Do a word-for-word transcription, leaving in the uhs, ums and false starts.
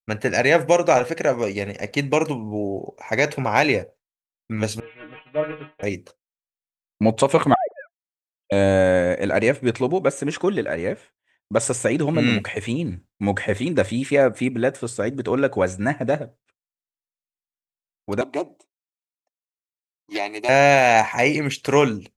ما انت الارياف برضه على فكره ب- يعني اكيد برضه بيبقوا حاجاتهم عاليه، بس مش مش لدرجه الصعيد. متفق معاك. آه الارياف بيطلبوا، بس مش كل الارياف. بس الصعيد هم اللي امم. مجحفين مجحفين، ده في فيها في بلاد في الصعيد بتقول لك وزنها ذهب، وده بجد. يعني ده حقيقي مش ترول.